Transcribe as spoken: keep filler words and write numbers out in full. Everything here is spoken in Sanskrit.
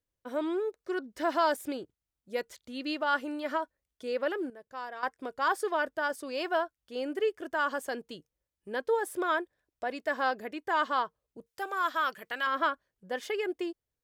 अहं क्रुद्धः अस्मि यत् टी.वी.वाहिन्यः केवलं नकारात्मकासु वार्तासु एव केन्द्रीकृताः सन्ति, न तु अस्मान् परितः घटिताः उत्तमाः घटनाः दर्शयन्ति।